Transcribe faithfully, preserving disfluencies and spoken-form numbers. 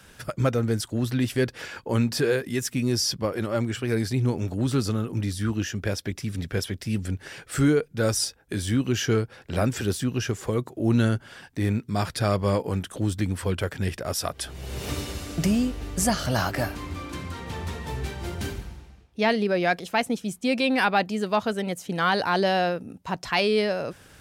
Immer dann, wenn es gruselig wird. Und äh, jetzt ging es in eurem Gespräch allerdings nicht nur um Grusel, sondern um die syrischen Perspektiven, die Perspektiven für das syrische Land, für das syrische Volk ohne den Machthaber und gruseligen Folterknecht Assad. Die Sachlage. Ja, lieber Jörg, ich weiß nicht, wie es dir ging, aber diese Woche sind jetzt final alle Partei